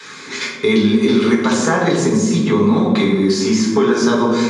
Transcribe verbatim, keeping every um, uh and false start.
el, el repasar el sencillo, ¿no? Que sí fue lanzado